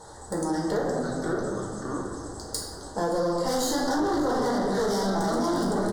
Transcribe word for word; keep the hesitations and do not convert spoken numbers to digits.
Reminder, uh, the location, I'm going to go ahead and put in my name.